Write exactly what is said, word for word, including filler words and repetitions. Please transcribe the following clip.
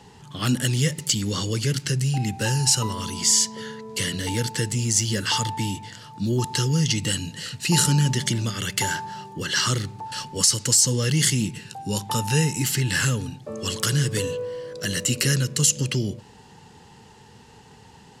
عن أن يأتي وهو يرتدي لباس العريس. كان يرتدي زي الحرب متواجدا في خنادق المعركة والحرب وسط الصواريخ وقذائف الهاون والقنابل التي كانت تسقط